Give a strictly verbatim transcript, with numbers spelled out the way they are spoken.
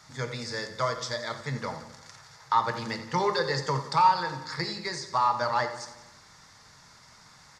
für diese deutsche Erfindung. Aber die Methode des totalen Krieges war bereits